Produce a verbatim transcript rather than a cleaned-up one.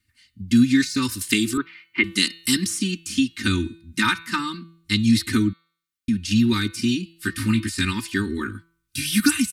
Do yourself a favor, head to m c t co dot com and use code G Y T for twenty percent off your order. Do you guys